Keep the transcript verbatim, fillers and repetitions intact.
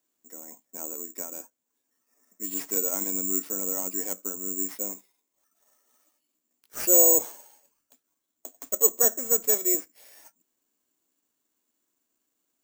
going now that we've got a, we just did, a, I'm in the mood for another Audrey Hepburn movie, so. So, Breakfast at Tiffany's